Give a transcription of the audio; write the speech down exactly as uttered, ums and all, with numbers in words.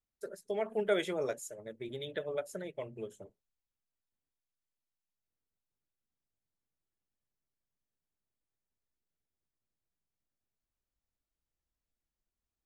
তো তোমার কোনটা বেশি ভালো লাগছে, মানে বিগিনিংটা ভালো লাগছে নাকি কনক্লুশন?